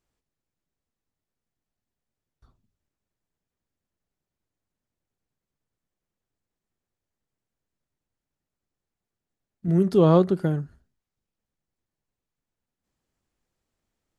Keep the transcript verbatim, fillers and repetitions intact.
Muito alto, cara.